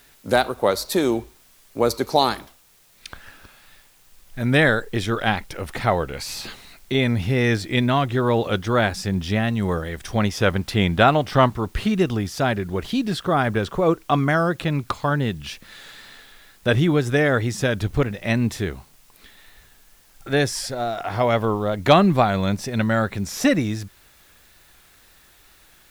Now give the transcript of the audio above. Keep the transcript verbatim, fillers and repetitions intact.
That request, too, was declined. And there is your act of cowardice. In his inaugural address in January of twenty seventeen, Donald Trump repeatedly cited what he described as, quote, American carnage, that he was there, he said, to put an end to. This, uh, however, uh, gun violence in American cities